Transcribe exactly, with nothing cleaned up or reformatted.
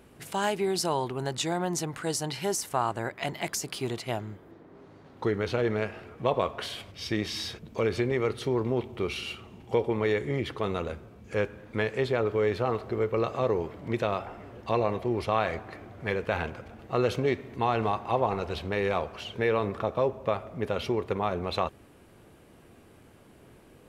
Five years old when the Germans imprisoned his father and executed him. Kui me saime vabaks, siis oli see niivõrd suur muutus kogu meie ühiskonnale, et me esialgu ei saanudki võib-olla aru, mida alanud uus aeg meile tähendab. Alles nüüd maailma avanedes meie jaoks. Meil on ka kaupa, mida suurde maailma saada.